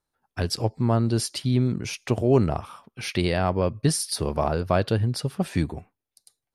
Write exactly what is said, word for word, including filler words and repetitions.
Als Obmann des Team Stronach stehe er aber bis zur Wahl weiterhin zur Verfügung.